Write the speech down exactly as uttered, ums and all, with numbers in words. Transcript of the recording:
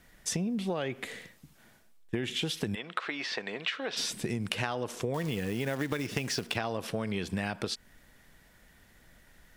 seems like there's just an increase in interest in California. You know, everybody thinks of California as Napa.